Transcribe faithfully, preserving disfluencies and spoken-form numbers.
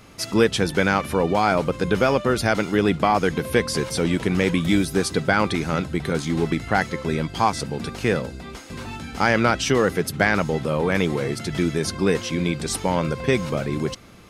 This glitch has been out for a while, but the developers haven't really bothered to fix it, so you can maybe use this to bounty hunt because you will be practically impossible to kill. I am not sure if it's bannable though. Anyways, to do this glitch, you need to spawn the pig buddy, which